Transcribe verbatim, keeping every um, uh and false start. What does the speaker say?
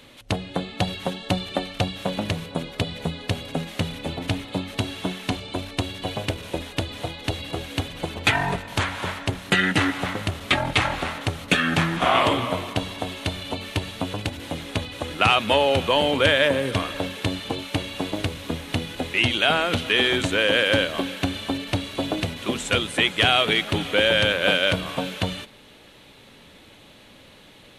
La mort dans l'air, village désert, tout seul s'égare et coupert.